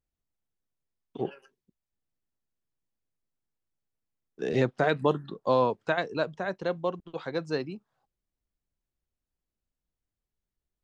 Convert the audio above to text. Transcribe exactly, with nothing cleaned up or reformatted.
و- هي بتاعت برضو اه بتاعت لا بتاعت راب برضو، حاجات زي دي.